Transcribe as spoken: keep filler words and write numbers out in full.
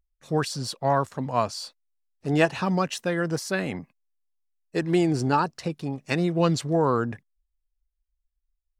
horses are from us, and yet how much they are the same. It means not taking anyone's word